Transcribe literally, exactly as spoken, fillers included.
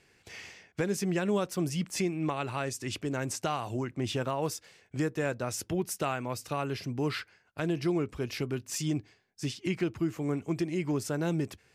Wenn es im Januar zum siebzehnten Mal heißt, ich bin ein Star, holt mich heraus, wird der Das Bootstar im australischen Busch eine Dschungelpritsche beziehen, sich Ekelprüfungen und den Egos seiner mit